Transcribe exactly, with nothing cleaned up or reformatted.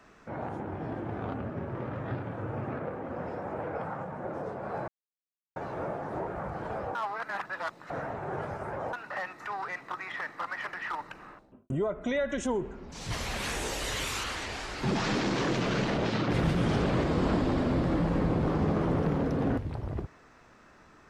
One and two in position. Permission to shoot. You are clear to shoot.